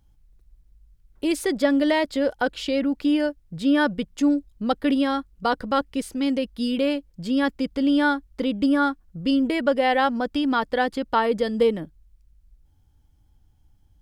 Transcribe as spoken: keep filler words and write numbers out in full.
इस जंगलै च अकशेरूकीय जि'यां बिच्चूं, मक्कड़ियां, बक्ख बक्ख किस्में दे कीड़े जि'यां तितलियां, त्रिड्डियां, बींडे बगैरा मती मात्तरा च पाए जंदे न।